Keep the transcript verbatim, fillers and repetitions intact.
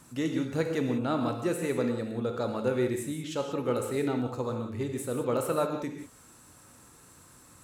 ಗೆ ಯುದ್ಧಕ್ಕೆ ಮುನ್ನ ಮದ್ಯ ಸೇವನೆಯ ಮೂಲಕ ಮದವೇರಿಸಿ ಶತ್ರುಗಳ ಸೇನಾಮುಖವನ್ನು ಭೇದಿಸಲು ಬಳಸಲಾಗುತ್ತಿತ್ತು.